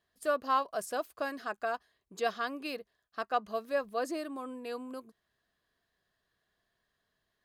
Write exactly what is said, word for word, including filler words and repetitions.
चो भाव असफखान हाका जहांगीर हाका भव्य वझीर म्हूण नेमणूक